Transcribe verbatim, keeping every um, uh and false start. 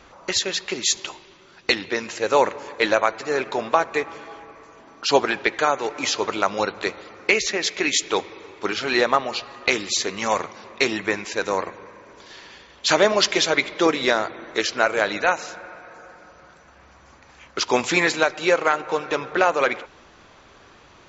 Eso es Cristo, el vencedor en la batalla del combate sobre el pecado y sobre la muerte. Ese es Cristo, por eso le llamamos el Señor, el vencedor. Sabemos que esa victoria es una realidad. Los confines de la tierra han contemplado la victoria.